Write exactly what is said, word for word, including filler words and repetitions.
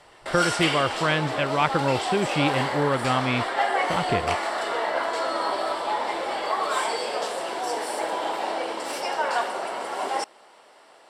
courtesy of our friends at Rock and Roll Sushi and Origami Sake.